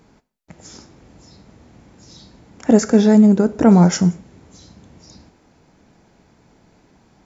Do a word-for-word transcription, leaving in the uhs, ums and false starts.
расскажи анекдот про машу